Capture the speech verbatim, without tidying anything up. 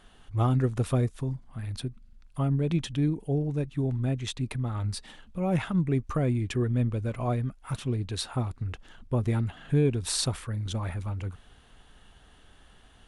"Commander of the faithful," I answered, "I am ready to do all that your majesty commands, but I humbly pray you to remember that I am utterly disheartened by the unheard-of sufferings I have undergone."